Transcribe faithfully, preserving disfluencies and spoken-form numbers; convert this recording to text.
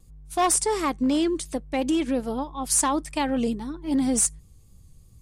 Foster had named the Pedee River of South Carolina in his